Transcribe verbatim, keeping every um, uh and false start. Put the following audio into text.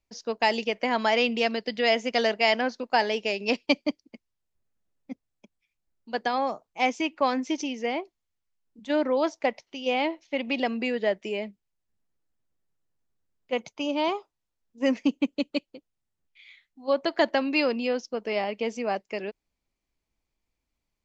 उसको काली कहते हैं, हमारे इंडिया में तो जो ऐसे कलर का है ना उसको काला ही कहेंगे। बताओ, ऐसी कौन सी चीज है जो रोज कटती है फिर भी लंबी हो जाती है? कटती है जिंदगी। वो तो खत्म भी होनी है उसको तो यार, कैसी बात कर रहे हो।